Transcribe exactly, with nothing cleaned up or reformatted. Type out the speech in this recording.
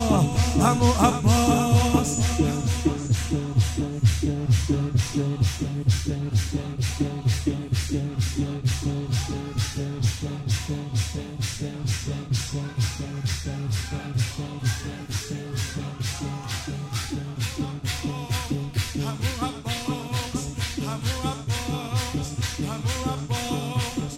Abu Abbas. Abu Abbas.